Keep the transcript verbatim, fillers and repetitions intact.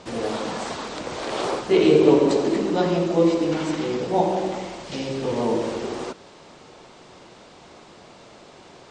で、えーと、ちょっと曲が変更していますけれども、えーと